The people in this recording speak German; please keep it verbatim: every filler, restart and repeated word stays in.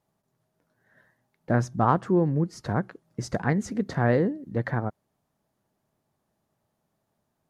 Das Batur Muztagh ist der einzige Teil der Karawane